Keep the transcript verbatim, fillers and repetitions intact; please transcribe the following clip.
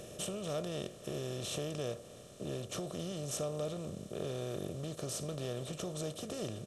Hani e, şeyle e, çok iyi insanların e, bir kısmı diyelim ki çok zeki değil.